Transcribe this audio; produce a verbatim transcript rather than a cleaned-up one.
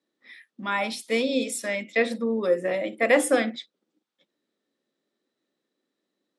Mas tem isso, é entre as duas, é interessante.